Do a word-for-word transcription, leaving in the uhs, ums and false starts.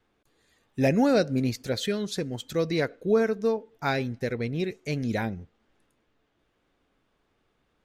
La nueva administración se mostró de acuerdo a intervenir en Irán.